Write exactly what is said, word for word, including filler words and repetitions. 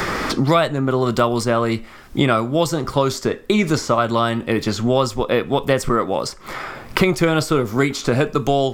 right in the middle of the doubles alley. You know, wasn't close to either sideline. It just was what it what that's where it was. King Turner sort of reached to hit the ball,